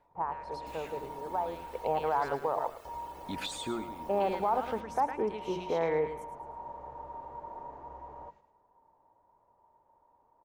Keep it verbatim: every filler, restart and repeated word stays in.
impacts of COVID in your life and around the world. And while the perspectives she shared